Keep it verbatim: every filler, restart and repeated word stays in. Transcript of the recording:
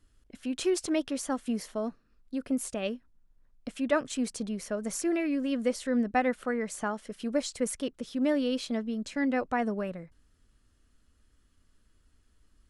If you choose to make yourself useful, you can stay. If you don't choose to do so, the sooner you leave this room the better for yourself if you wish to escape the humiliation of being turned out by the waiter.